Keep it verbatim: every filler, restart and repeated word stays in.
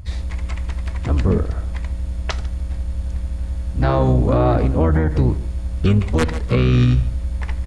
number. Now, uh, in order to input a